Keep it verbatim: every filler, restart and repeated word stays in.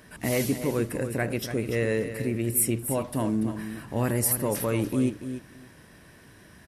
Edipovoj tragičkoj krivici, potom Orestovoj i